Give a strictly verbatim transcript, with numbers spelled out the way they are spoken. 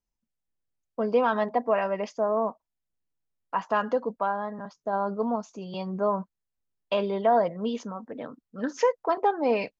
Últimamente, por haber estado bastante ocupada, no he estado como siguiendo el hilo del mismo, pero no sé, cuéntame,